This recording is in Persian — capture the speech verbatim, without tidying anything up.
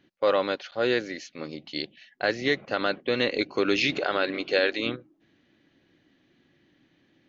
پارامترهای زیست محیطی از یک تمدن اکولوژیک عمل می کردیم؟